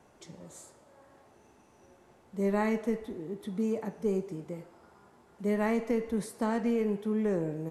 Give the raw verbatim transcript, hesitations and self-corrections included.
The right to, to be updated, the right to study and to learn,